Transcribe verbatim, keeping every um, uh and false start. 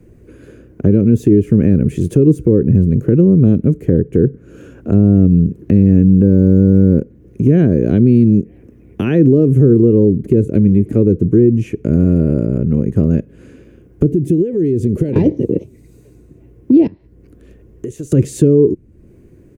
I don't know Sears from Adam. She's a total sport and has an incredible amount of character. Um, and, uh, yeah, I mean, I love her little guess. I mean, you call that the bridge? Uh, I don't know what you call that. But the delivery is incredible. I think, yeah. It's just like so